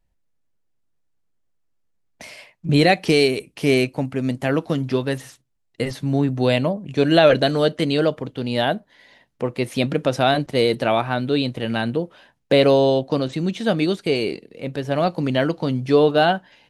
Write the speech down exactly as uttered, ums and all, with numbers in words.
Mira que, que complementarlo con yoga es, es muy bueno. Yo la verdad no he tenido la oportunidad porque siempre pasaba entre trabajando y entrenando, pero conocí muchos amigos que empezaron a combinarlo con yoga